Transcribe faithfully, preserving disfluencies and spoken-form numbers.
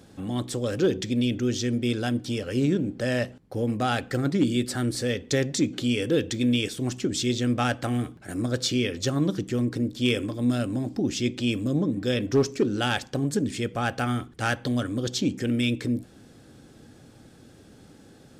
Mansour Digni Dojimbi Lamki Ryunte, Comba Gandhi Tamse, Tedriki, Digni Sonshub Shijin Batang, Marchir, Jan Jonkinki, Mama Mampu Shiki, Mamunga, Droshula, Tanzan Shepatan, Tatung Marchi Kunminkin.